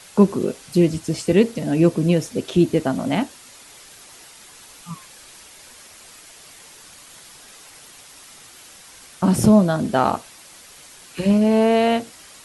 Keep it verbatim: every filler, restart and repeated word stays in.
ごく充実してるっていうのをよくニュースで聞いてたのね。あ、そうなんだ。へえ。